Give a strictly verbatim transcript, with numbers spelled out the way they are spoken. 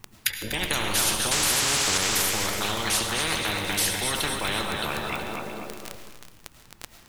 Meadows don't cooperate for hours a day and is supported by advertising.